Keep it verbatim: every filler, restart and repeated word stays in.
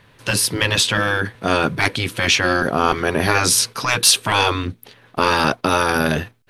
this minister, uh, Becky Fisher, um, and it has clips from uh, uh,